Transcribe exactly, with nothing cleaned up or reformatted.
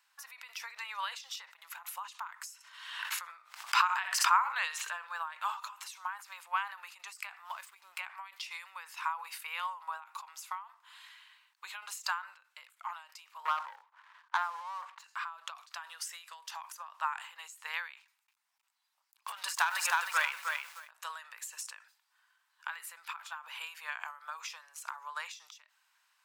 Have you been triggered in your relationship and you've had flashbacks from ex-partners and we're like, oh God, this reminds me of when, and we can just get more, if we can get more in tune with how we feel and where that comes from, we can understand it on a deeper level. And I loved how Doctor Daniel Siegel talks about that in his theory. Understanding, Understanding of the brain, brain, brain, the limbic system, and its impact on our behaviour, our emotions, our relationship.